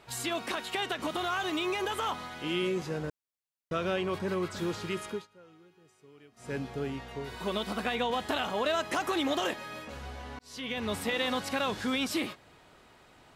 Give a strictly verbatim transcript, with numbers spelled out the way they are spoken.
詩を書き換えたことのある人間だぞ。いいじゃない。互いの手の内を知り尽くした上で総力戦といこう。この戦いが終わったら俺は過去に戻る。資源の精霊の力を封印し